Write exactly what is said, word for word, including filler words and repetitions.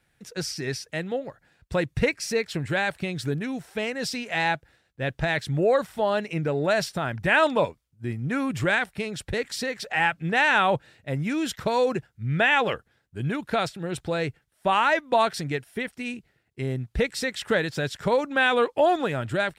assists, and more. Play Pick Six from DraftKings, the new fantasy app that packs more fun into less time. Download the new DraftKings Pick Six app now and use code Maller. The new customers play five bucks and get fifty in Pick Six credits. That's code Maller only on DraftKings